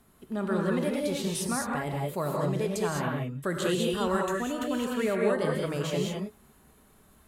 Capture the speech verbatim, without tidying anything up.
Number limited edition smart bed for a limited time. For J D Power twenty twenty-three award information,